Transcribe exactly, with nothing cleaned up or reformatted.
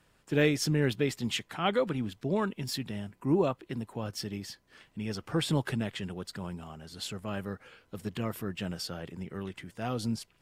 Today, Samir is based in Chicago, but he was born in Sudan, grew up in the Quad Cities, and he has a personal connection to what's going on as a survivor of the Darfur genocide in the early two thousands.